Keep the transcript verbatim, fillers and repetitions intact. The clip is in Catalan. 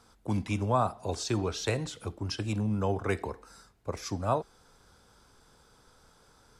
Continuà el seu ascens aconseguint un nou rècord personal